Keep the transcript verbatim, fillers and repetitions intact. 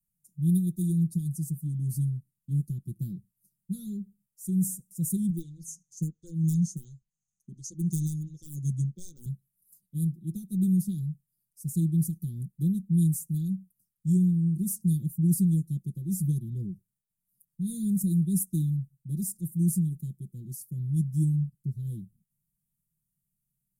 Meaning ito yung chances of you losing your capital. Now, since sa savings, short term lang siya, ibig sabihin kailangan mo kaagad yung pera, and itatabi mo siya sa savings account, then it means na yung risk niya of losing your capital is very low. Ngayon, sa investing, the risk of losing your capital is from medium to high.